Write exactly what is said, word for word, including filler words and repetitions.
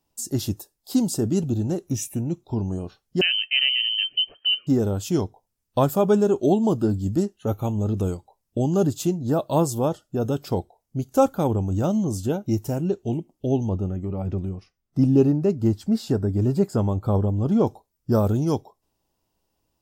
eşit. Kimse birbirine üstünlük kurmuyor. Hiyerarşi yok. Alfabeleri olmadığı gibi rakamları da yok. Onlar için ya az var ya da çok. Miktar kavramı yalnızca yeterli olup olmadığına göre ayrılıyor. Dillerinde geçmiş ya da gelecek zaman kavramları yok. Yarın yok.